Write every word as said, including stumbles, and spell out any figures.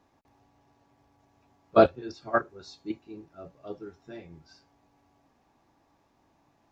But his heart was speaking of other things.